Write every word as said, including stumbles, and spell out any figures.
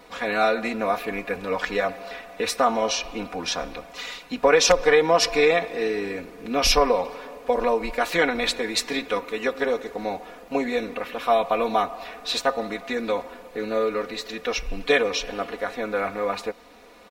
general de innovación y tecnología estamos impulsando. Y por eso creemos que eh, no solo por la ubicación en este distrito, que yo creo que, como muy bien reflejaba Paloma, se está convirtiendo en uno de los distritos punteros en la aplicación de las nuevas tecnologías,